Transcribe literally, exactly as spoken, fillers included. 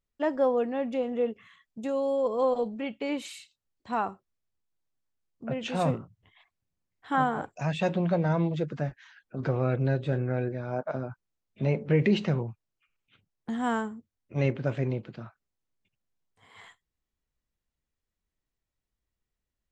Governor general जो अ, British था, अच्छा। ब्रिटिश। हाँ हाँ। हाँ, शायद उनका नाम मुझे पता है, गवर्नर जनरल यार, अ, नहीं ब्रिटिश थे वो। हाँ। नहीं पता, फिर नहीं पता।